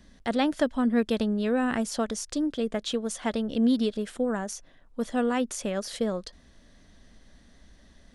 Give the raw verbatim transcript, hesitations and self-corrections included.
At length, upon her getting nearer, I saw distinctly that she was heading immediately for us, with her light sails filled.